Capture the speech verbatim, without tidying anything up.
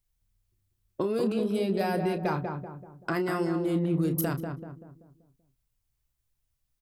O nweghị ihe ga-adị ka anyanwụ n'eluigwe taa.